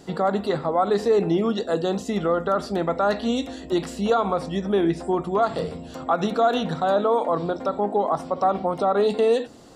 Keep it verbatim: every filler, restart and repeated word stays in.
अधिकारी के हवाले से न्यूज एजेंसी रॉयटर्स ने बताया कि एक शिया मस्जिद में विस्फोट हुआ है। अधिकारी घायलों और मृतकों को अस्पताल पहुंचा रहे हैं।